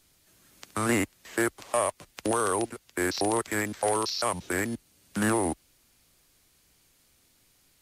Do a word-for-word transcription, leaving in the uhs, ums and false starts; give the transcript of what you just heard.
The hip-hop world is looking for something new.